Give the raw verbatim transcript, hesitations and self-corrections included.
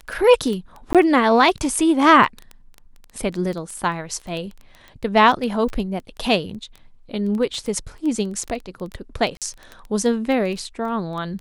"Cricky, wouldn't I like to see that?" said little Cyrus Fay, devoutly hoping that the cage, in which this pleasing spectacle took place, was a very strong one.